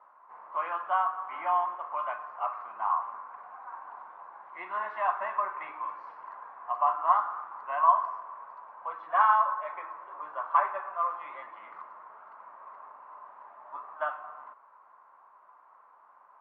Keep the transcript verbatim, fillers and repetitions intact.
Toyota beyond the products up to now. Indonesia favorite vehicles, Avanza, Veloz, which now equipped with a high technology engine, that